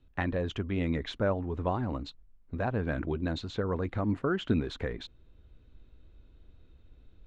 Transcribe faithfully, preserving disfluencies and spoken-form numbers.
And as to being expelled with violence, that event would necessarily come first in this case.